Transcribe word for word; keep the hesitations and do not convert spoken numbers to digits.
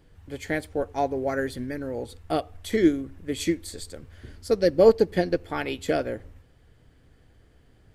to transport all the waters and minerals up to the chute system. So they both depend upon each other.